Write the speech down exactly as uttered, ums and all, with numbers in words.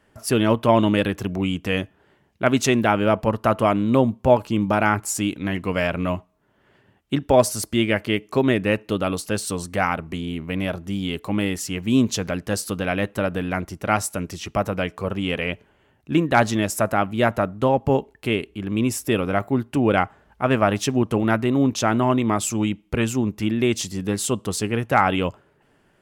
azioni autonome e retribuite. La vicenda aveva portato a non pochi imbarazzi nel governo. Il Post spiega che, come detto dallo stesso Sgarbi venerdì e come si evince dal testo della lettera dell'antitrust anticipata dal Corriere, l'indagine è stata avviata dopo che il Ministero della Cultura aveva ricevuto una denuncia anonima sui presunti illeciti del sottosegretario